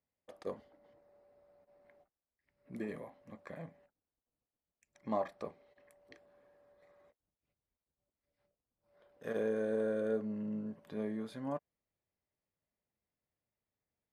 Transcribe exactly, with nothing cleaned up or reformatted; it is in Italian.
Morto. Vivo, ok. Morto. Ehm, io sei morto.